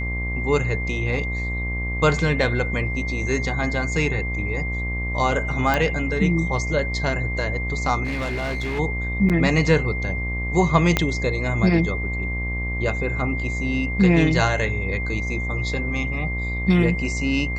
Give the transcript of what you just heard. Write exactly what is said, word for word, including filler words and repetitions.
वो रहती है पर्सनल डेवलपमेंट की चीज़ें, जहाँ जहाँ सही रहती है और हमारे अंदर एक हौसला अच्छा रहता है, तो सामने वाला जो मैनेजर होता है वो हमें चूज करेगा हमारी जॉब के लिए। या फिर हम किसी कहीं जा रहे हैं, किसी फंक्शन में हैं या किसी